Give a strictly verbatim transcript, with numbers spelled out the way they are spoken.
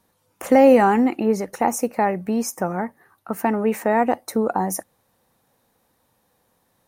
Pleione is a classical B star, often referred to as